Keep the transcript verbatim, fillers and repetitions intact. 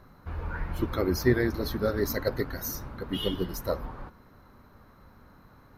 Su cabecera es la ciudad de Zacatecas, capital del estado.